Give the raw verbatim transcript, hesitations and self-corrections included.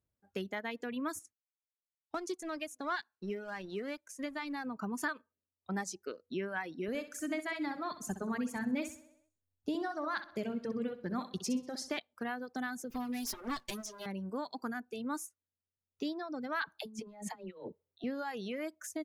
っていただいております。本日のゲストは ユーアイユーエックス デザイナーの鴨さん、同じく ユーアイユーエックス デザイナーの里まりさんです。T ノードはデロイトグループの一員としてクラウドトランスフォーメーションのエンジニアリングを行っています。T ノードではエンジニア採用、ユーアイユーエックス デ